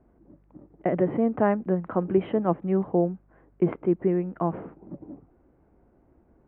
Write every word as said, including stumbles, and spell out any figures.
At the same time, the completion of new homes is tapering off.